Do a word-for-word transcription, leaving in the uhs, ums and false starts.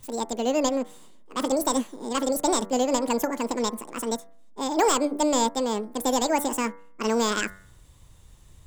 Fordi at det blev løbet mellem, i hvert fald det meste af det, i hvert fald det mest spændende af det, blev løbet mellem klokken to og klokken fem om natten, så det var sådan lidt. Øh, nogle af dem, dem, dem, dem stillede jeg væk ud til, og så var der nogle af, ja,